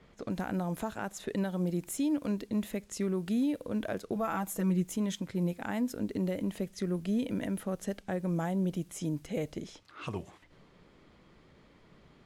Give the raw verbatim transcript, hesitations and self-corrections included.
unter anderem Facharzt für Innere Medizin und Infektiologie und als Oberarzt der Medizinischen Klinik eins und in der Infektiologie im M V Z Allgemeinmedizin tätig. Hallo.